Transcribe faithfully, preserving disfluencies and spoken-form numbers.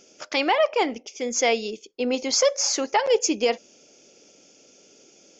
Teqqim ara kan deg tensayit imi tusa-d tsuta i tt-id-irefden.